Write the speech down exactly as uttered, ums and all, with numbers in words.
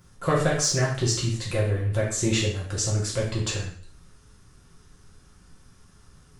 Carfax snapped his teeth together in vexation at this unexpected turn.